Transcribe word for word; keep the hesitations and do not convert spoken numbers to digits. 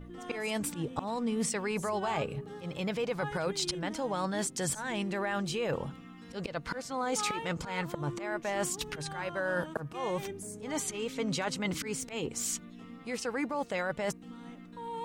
Experience the all-new Cerebral Way, an innovative approach to mental wellness designed around you. You'll get a personalized treatment plan from a therapist, prescriber, or both in a safe and judgment-free space. Your Cerebral therapist